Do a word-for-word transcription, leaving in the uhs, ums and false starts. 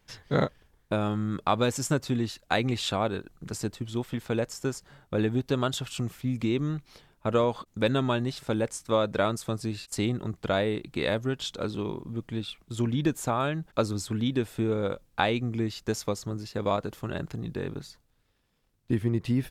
Ja. Ähm, aber es ist natürlich eigentlich schade, dass der Typ so viel verletzt ist, weil er wird der Mannschaft schon viel geben. Hat auch, wenn er mal nicht verletzt war, dreiundzwanzig, zehn und drei geaveraged, also wirklich solide Zahlen, also solide für eigentlich das, was man sich erwartet von Anthony Davis. Definitiv.